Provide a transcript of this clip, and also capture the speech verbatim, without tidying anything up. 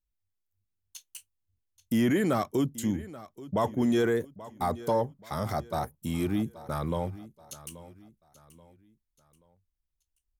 iri na otu gbakwunyere atọ ha nhata iri na anọ.